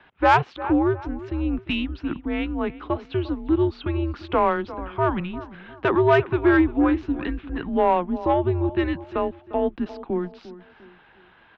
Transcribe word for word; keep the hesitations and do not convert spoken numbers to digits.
Vast chords and singing themes that rang like clusters of little swinging stars, and harmonies that were like the very voice of infinite law, resolving within itself all discords.